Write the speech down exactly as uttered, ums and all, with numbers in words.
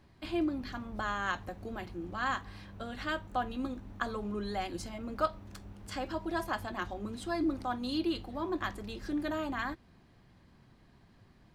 ให้มึงทำบาปแต่กูหมายถึงว่าเออถ้าตอนนี้มึงอารมณ์รุนแรงอยู่ใช่ไหมมึงก็ใช้พระพุทธศาสนาของมึงช่วยมึงตอนนี้ดิกูว่ามันอาจจะดีขึ้นก็ได้นะ